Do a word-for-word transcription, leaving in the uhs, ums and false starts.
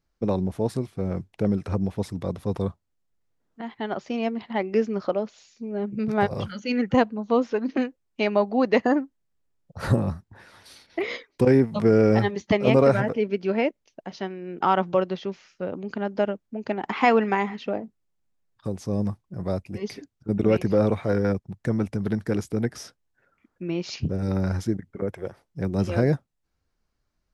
على المفاصل فبتعمل التهاب مفاصل بعد فترة. لا احنا ناقصين يا ابني، احنا عجزنا خلاص ما- مش اه. ناقصين التهاب مفاصل هي موجودة. طيب طب انا آه، انا مستنياك رايح. تبعت لي فيديوهات عشان اعرف برضه اشوف ممكن اتدرب، ممكن احاول معاها شوية. خلصانة ابعت ماشي. لك دلوقتي بقى، ماشي. هروح اكمل تمرين كاليستانكس. ماشي. فهسيبك دلوقتي بقى، يلا عايز يلا. حاجة؟